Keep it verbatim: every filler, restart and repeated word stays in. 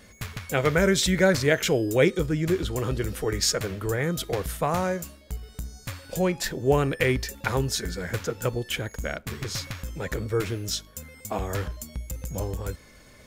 Now, if it matters to you guys, the actual weight of the unit is one hundred forty-seven grams, or five point one eight ounces. I had to double check that because my conversions are, well, I